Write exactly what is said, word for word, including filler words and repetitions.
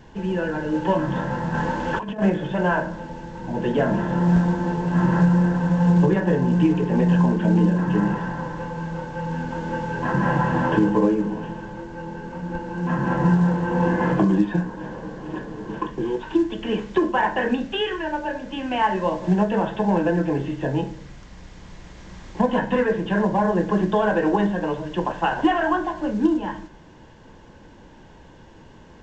Querido Álvaro Dupont, escúchame, Susana, como te llamas. No voy a permitir que te metas con mi familia, ¿me entiendes? Te lo prohíbo. ¿A Melissa? ¿Quién te crees tú para permitirme o no permitirme algo? ¿No te bastó con el daño que me hiciste a mí? ¿No te atreves a echarnos barro después de toda la vergüenza que nos has hecho pasar? La vergüenza fue mía.